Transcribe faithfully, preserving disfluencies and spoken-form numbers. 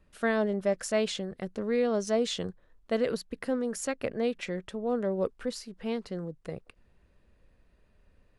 frown in vexation at the realization that it was becoming second nature to wonder what Prissy Pantin would think.